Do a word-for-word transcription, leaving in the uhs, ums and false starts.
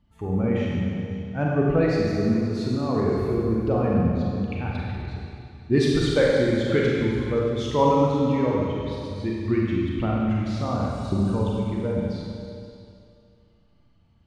formation and replaces them with a scenario filled with diamonds and cataclysm. This perspective is critical for both astronomers and geologists as it bridges planetary science and cosmic events.